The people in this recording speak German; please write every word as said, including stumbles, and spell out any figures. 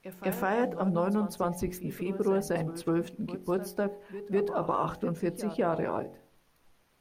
Er feiert am neunundzwanzigsten Februar seinen zwölften Geburtstag, wird aber achtundvierzig Jahre alt.